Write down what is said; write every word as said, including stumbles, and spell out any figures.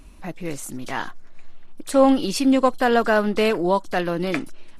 발표했습니다. 총 이십육억 달러 가운데 오억 달러는